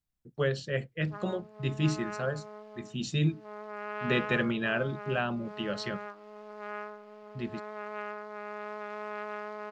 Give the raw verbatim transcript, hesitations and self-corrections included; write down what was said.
Pues es, es como difícil, ¿sabes? Difícil determinar la motivación. Difícil.